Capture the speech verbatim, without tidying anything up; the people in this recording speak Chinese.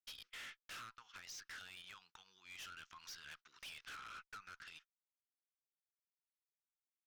题，它都还是可以用公务预算的方式来补贴它，让它可以